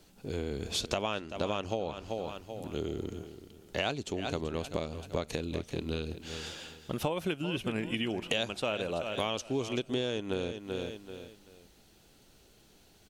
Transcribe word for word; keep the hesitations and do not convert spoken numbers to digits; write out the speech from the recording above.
Øh, så der var en, der var en hård, hård øh, ærlig tone, kan man også bare, bare kalde det. En, øh, man får i hvert fald at vide, hvis man er en idiot, ja, men så er det eller ej. Anders Kure er sådan lidt mere en... Øh, en øh,